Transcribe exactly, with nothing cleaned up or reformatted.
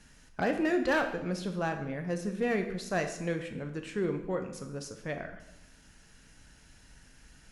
I have no doubt that Mister Vladimir has a very precise notion of the true importance of this affair.